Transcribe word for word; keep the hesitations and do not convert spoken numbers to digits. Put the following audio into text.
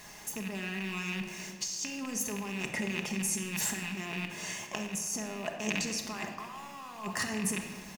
the barren one. She was the one that couldn't conceive from him. And so it just brought all kinds of